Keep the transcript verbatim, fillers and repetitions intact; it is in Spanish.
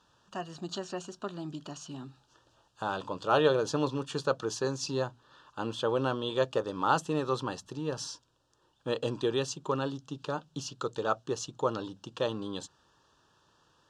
Tardes, muchas gracias por la invitación. Al contrario, agradecemos mucho esta presencia a nuestra buena amiga que además tiene dos maestrías en teoría psicoanalítica y psicoterapia psicoanalítica en niños.